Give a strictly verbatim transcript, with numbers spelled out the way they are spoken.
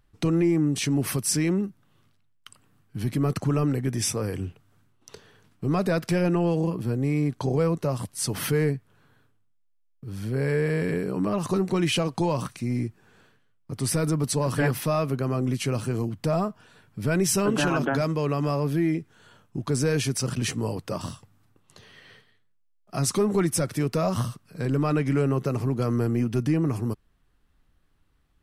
עיתונים שמופצים, וכמעט כולם נגד ישראל. ומעתי עד קרן אור, ואני קורא אותך, צופה, ואומר לך קודם כל יישר כוח, כי את עושה את זה בצורה הכי יפה, וגם האנגלית שלך היא רהוטה, והניסיון שלך גם בעולם הערבי, הוא כזה שצריך לשמוע אותך. אז קודם כל הצגתי אותך, למען הגילוי הנאות אנחנו גם מיודדים, אנחנו